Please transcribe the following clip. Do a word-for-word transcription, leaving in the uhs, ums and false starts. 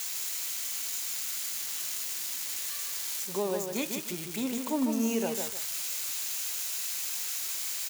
голос дети перепели кумиров.